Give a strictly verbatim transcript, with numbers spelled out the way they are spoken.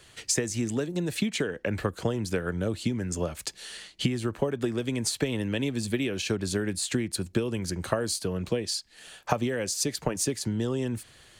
says he is living in the future and proclaims there are no humans left. He is reportedly living in Spain, and many of his videos show deserted streets with buildings and cars still in place. Javier has six point six million